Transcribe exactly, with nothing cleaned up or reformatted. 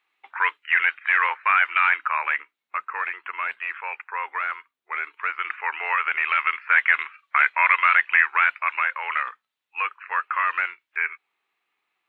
Crook Unit zero five nine calling. According to my default program, when imprisoned for more than eleven seconds, I automatically rat on my owner. Look for Carmen in...